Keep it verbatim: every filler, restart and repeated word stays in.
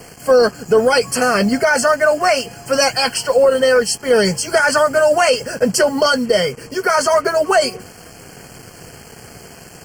for the right time. You guys aren't going to wait for that extraordinary experience. You guys aren't going to wait until Monday. You guys aren't going to wait